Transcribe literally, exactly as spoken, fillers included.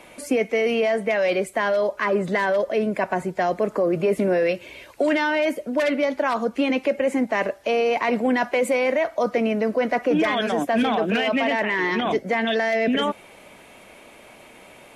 Siete días de haber estado aislado e incapacitado por COVID diecinueve, una vez vuelve al trabajo, ¿tiene que presentar eh, alguna P C R o teniendo en cuenta que ya no, no se está haciendo no, prueba no para nada, no. ya no la debe presentar? No.